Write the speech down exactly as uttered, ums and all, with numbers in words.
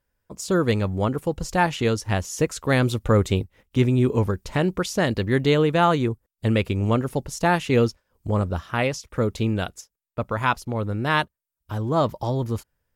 A serving of wonderful pistachios has six grams of protein, giving you over ten percent of your daily value and making wonderful pistachios one of the highest protein nuts. But perhaps more than that, I love all of the